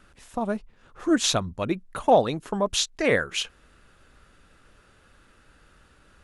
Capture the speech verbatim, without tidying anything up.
I thought I heard somebody calling from upstairs.